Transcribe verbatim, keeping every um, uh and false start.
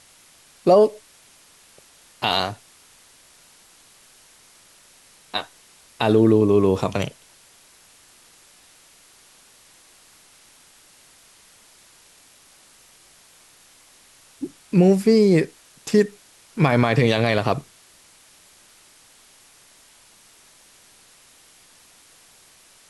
แล้วอ่าอ่ะอ่ารู้รู้รู้รู้ครับอันนี้มูฟวี่ที่หมายหมายถึงยังไงล่ะครับ